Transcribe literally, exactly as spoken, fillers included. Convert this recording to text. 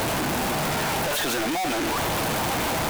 That's because in a moment,